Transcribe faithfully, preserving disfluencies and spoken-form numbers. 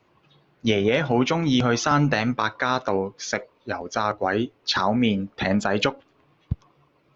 爺爺好鍾意去山頂百家道食油炸鬼、炒麵、艇仔粥